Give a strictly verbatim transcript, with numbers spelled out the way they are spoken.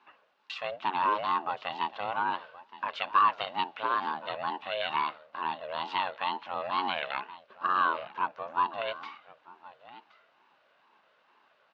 Sventurale ipotizzatorul accepat din planul de mântuire al lui Dumnezeu pentru omenire. Am propovăduit